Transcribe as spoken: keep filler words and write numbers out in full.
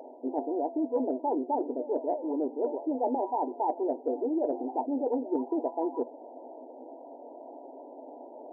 你看从我追求美少女战士的作者五内和子，并在漫画里画出了水冰月的形象，用这种隐晦的方式